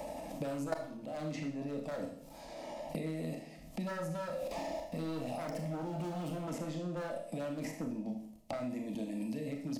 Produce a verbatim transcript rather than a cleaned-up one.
benzer durumda aynı şeyleri yaparlar. Ee, biraz da e, artık yorulduğumuzun mesajını da vermek istedim bu pandemi döneminde. Hepimiz